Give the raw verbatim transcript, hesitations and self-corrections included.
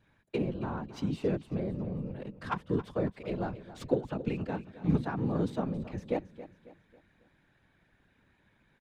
eller t-shirts med nogle kraftudtryk, eller sko, der blinker på samme måde som en kasket.